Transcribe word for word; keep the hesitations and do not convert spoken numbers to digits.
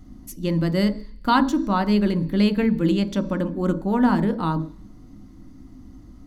என்பது காற்றுப்பாதைகளின் கிளைகள் வெளியேற்றப்படும் ஒரு கோளாறு ஆகும்.